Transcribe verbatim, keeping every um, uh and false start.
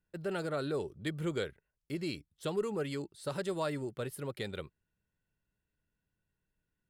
పెద్ద నగరాల్లో దిబ్రూఘర్, ఇది చమురు మరియు సహజ వాయువు పరిశ్రమ కేంద్రం.